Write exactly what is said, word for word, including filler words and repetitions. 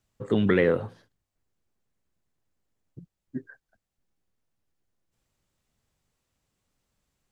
Un bledo.